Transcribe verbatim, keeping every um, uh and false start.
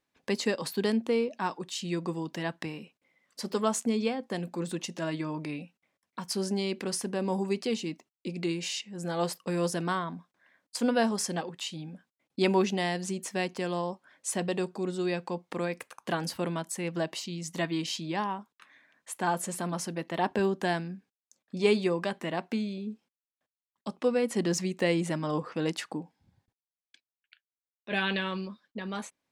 Pečuje o studenty a učí jogovou terapii. Co to vlastně je ten kurz učitele jógy? A co z něj pro sebe mohu vytěžit, i když znalost o józe mám? Co nového se naučím? Je možné vzít své tělo, sebe do kurzu jako projekt k transformaci v lepší, zdravější já? Stát se sama sobě terapeutem? Je jóga terapií? Odpověď se dozvíte jí za malou chviličku. Pránam, namaste.